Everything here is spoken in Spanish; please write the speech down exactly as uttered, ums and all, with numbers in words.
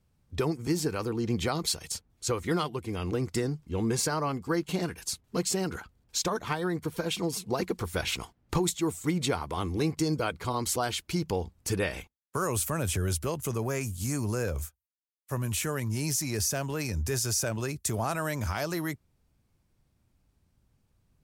don't visit other leading job sites. So if you're not looking on LinkedIn, you'll miss out on great candidates like Sandra. Start hiring professionals like a professional. Post your free job on linkedin dot com slash people today. Burrow's furniture is built for the way you live. From ensuring easy assembly and disassembly to honoring highly re-